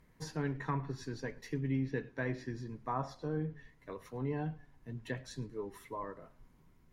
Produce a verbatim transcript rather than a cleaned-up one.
It also encompasses activities at bases in Barstow, California and Jacksonville, Florida.